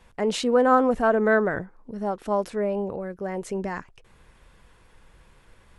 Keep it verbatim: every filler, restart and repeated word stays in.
and she went on without a murmur, without faltering or glancing back.